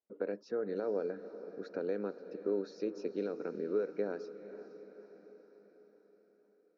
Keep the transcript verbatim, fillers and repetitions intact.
Operatsioonilauale, kus talle eemaldati kõhust seitse kilogrammi võõrkehasid.